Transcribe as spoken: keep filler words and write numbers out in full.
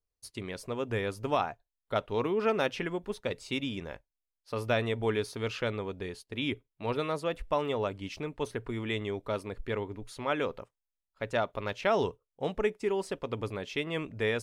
местного ди эс два, который уже начали выпускать серийно. Создание более совершенного ди эс три можно назвать вполне логичным после появления указанных первых двух самолетов, хотя поначалу он проектировался под обозначением ди эс